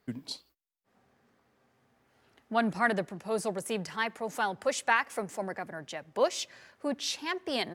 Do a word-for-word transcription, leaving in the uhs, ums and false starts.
students. One part of the proposal received high-profile pushback from former Governor Jeb Bush, who championed